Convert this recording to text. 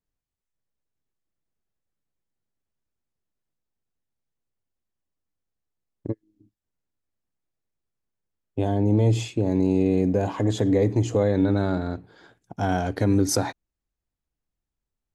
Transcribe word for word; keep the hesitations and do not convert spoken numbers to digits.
يعني ماشي، يعني ده حاجة شجعتني شوية ان انا اكمل صحي.